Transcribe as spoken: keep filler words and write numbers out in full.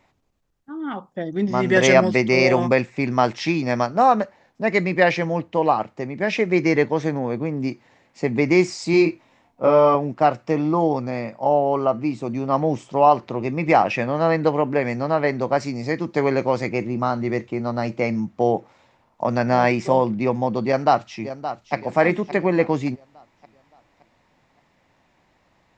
Ah, okay, quindi ti M'andrei piace a vedere un molto bel film al cinema. No, a me- non è che mi piace molto l'arte, mi piace vedere cose nuove. Quindi, se vedessi eh, un cartellone o l'avviso di una mostra o altro che mi piace, non avendo problemi, non avendo casini, sai tutte quelle cose che rimandi perché non hai tempo o non hai certo. soldi o modo di andarci. Ecco, farei tutte quelle cosine.